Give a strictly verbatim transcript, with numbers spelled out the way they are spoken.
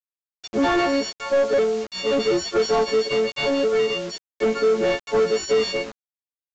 This resulted in tolerating internet for the station.